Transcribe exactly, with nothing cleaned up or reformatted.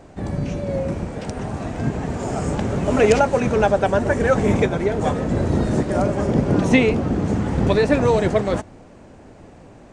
Hombre, yo la poli con la batamanta creo que quedaría guapo. Sí, podría ser el nuevo uniforme.